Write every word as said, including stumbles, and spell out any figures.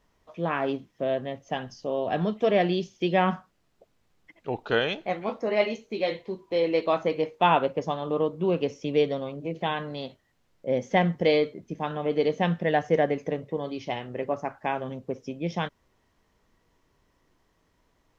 of Life, nel senso è molto realistica, Ok. è molto realistica in tutte le cose che fa, perché sono loro due che si vedono in dieci anni, eh, sempre, ti fanno vedere sempre la sera del trentuno dicembre, cosa accadono in questi dieci anni.